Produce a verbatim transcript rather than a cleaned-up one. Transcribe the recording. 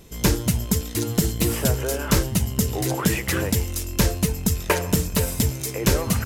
Saveur au goût sucré. Et lorsque